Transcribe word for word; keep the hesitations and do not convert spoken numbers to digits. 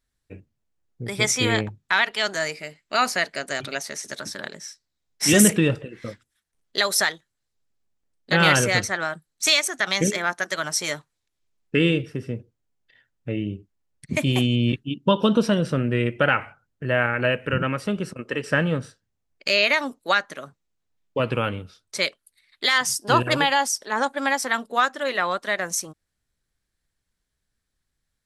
Dije, Dije sí, a que... a ver qué onda, dije. Vamos a ver qué onda de relaciones internacionales. ¿Y dónde Sí. estudiaste eso? La USAL, la Ah, lo Universidad de El sé. Salvador. Sí, eso también es, es Sí, bastante conocido. sí, sí, sí. Ahí. ¿Y, y cu- cuántos años son de... Pará, la, la de programación que son tres años, Eran cuatro. cuatro años. Sí. Las dos La, o- primeras, las dos primeras eran cuatro y la otra eran cinco.